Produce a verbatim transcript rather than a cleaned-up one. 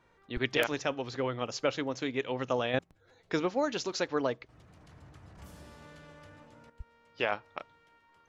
You could definitely yeah. tell what was going on, especially once we get over the land. Because before it just looks like we're like... Yeah.